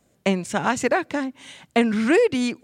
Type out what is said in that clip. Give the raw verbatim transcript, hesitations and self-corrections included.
And so I said, okay. And Rudy